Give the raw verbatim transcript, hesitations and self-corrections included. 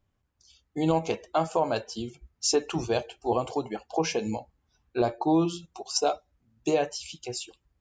Une enquête informative s'est ouverte pour introduire prochainement la cause pour sa béatification.